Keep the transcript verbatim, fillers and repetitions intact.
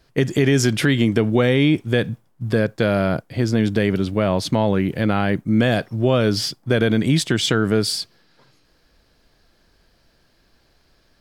it it is intriguing the way that that uh, his name is David as well, Smalley, and I met was that at an Easter service,